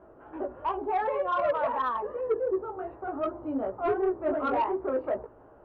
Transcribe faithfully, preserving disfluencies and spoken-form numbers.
And carrying all of our bags. Thank you so much for hosting us. Oh, this has been honestly so much fun.